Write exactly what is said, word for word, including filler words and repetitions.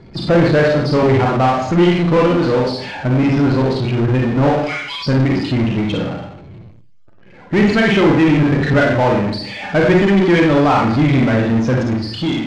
It's processed until we have about three concordant results, and these are the results which are within zero centimetres cubed of each other. We need to make sure we're dealing with the correct volumes. Everything we do in the lab is usually measured in centimetres cubed.